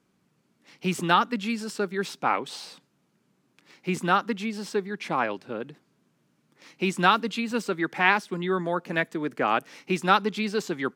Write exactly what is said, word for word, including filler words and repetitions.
He's not the Jesus of your spouse. He's not the Jesus of your childhood. He's not the Jesus of your past when you were more connected with God. He's not the Jesus of your